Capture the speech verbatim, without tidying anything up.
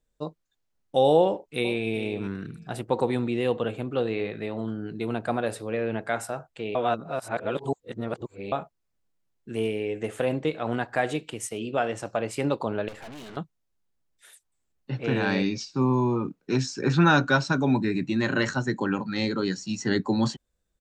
O eh, hace poco vi un video, por ejemplo, de, de, un, de una cámara de seguridad de una casa que va a sacar de, de frente a una calle que se iba desapareciendo con la lejanía, ¿no? Espera, Eh, eso es, es una casa como que, que tiene rejas de color negro y así se ve cómo se